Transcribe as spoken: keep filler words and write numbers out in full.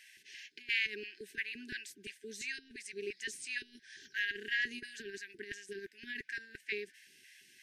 Eh, oferim doncs, difusió, visibilització a les ràdios, a les empreses de la comarca, fer